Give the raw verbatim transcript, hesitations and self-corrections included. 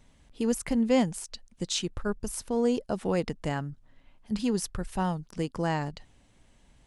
He was convinced that she purposefully avoided them, and he was profoundly glad.